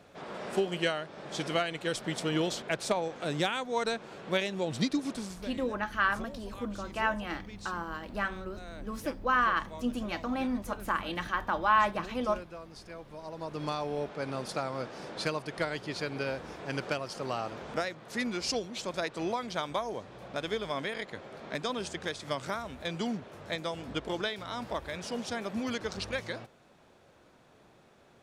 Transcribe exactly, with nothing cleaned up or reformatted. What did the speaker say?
Volgend jaar zitten wij in de kerstspeech van Jos. Het zal een jaar worden waarin we ons niet hoeven te vervelen. ที่ดูนะคะเมื่อกี้คุณกอแก้วเนี่ยยังรู้สึกว่าจริงๆเนี่ยต้องเล่นสดใสนะคะแต่ว่าอยากให้ลด Dan stelpen we allemaal de mouwen op en dan staan we zelf de karretjes en de en de pallets te laden. Wij vinden soms dat wij te langzaam bouwen. Nou, daar willen we aan werken. En dan is het een kwestie van gaan en doen en dan de problemen aanpakken. En soms zijn dat moeilijke gesprekken.